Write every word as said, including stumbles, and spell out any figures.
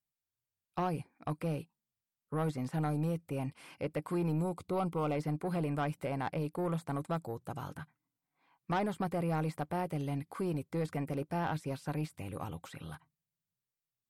Ai, okei. Roisin sanoi miettien, että Queenie Mook tuonpuoleisen puhelinvaihteena ei kuulostanut vakuuttavalta. Mainosmateriaalista päätellen Queenie työskenteli pääasiassa risteilyaluksilla.